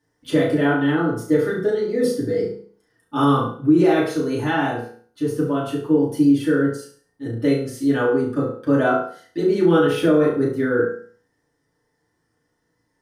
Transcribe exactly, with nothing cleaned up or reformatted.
Check it out now. It's different than it used to be. Um, we actually have just a bunch of cool T-shirts and things, you know, we put put up. Maybe you want to show it with your